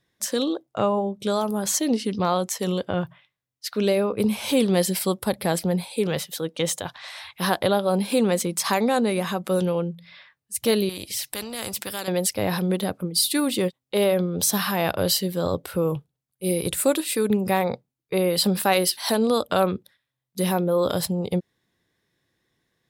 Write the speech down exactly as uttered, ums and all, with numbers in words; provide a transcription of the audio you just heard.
til, og glæder mig sindssygt meget til at skulle lave en hel masse fed podcast med en hel masse fede gæster. Jeg har allerede en hel masse i tankerne. Jeg har både nogle forskellige spændende og inspirerende mennesker, jeg har mødt her på mit studie. Øhm, så har jeg også været på øh, et fotoshoot en gang, øh, som faktisk handlede om det her med at sådan